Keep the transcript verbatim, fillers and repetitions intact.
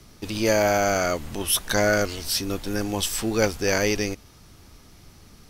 Sería buscar si no tenemos fugas de aire.